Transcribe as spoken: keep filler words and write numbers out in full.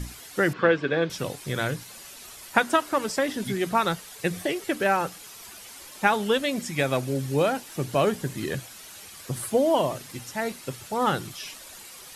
very presidential, you know. Have tough conversations with your partner and think about how living together will work for both of you before you take the plunge.